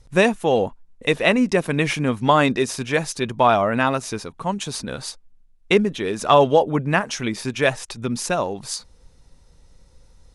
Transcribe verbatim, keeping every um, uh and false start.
Therefore, if any definition of mind is suggested by our analysis of consciousness, images are what would naturally suggest themselves.